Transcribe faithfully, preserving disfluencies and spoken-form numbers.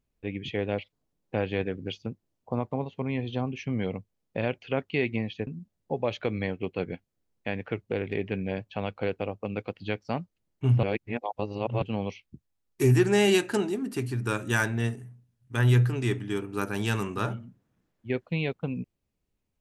gibi şeyler tercih edebilirsin. Konaklamada sorun yaşayacağını düşünmüyorum. Eğer Trakya'ya genişledin, o başka bir mevzu tabii. Yani Kırklareli, Edirne, Çanakkale taraflarında katacaksan Hı hı. daha iyi, daha fazla avantajın olur. Edirne'ye yakın değil mi Tekirdağ? Yani ben yakın diye biliyorum zaten yanında. Yakın yakın